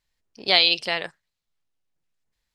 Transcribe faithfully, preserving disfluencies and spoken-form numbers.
Y ahí, claro.